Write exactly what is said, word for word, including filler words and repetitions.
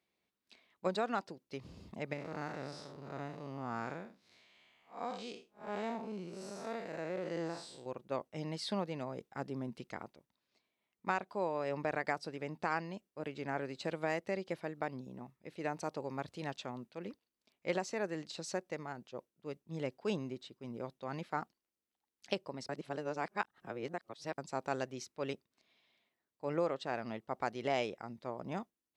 Buongiorno a tutti e ben oggi assurdo e nessuno di noi ha dimenticato. Marco è un bel ragazzo di venti anni, originario di Cerveteri, che fa il bagnino, è fidanzato con Martina Ciontoli e la sera del diciassette maggio duemilaquindici, quindi otto anni fa, e come sa di fare da sacca, aveva cosa avanzata alla Dispoli. Con loro c'erano il papà di lei, Antonio,